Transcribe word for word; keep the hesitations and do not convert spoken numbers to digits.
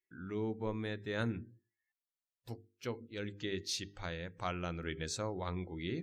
르호보암에 대한 북쪽 열 개의 지파의 반란으로 인해서 왕국이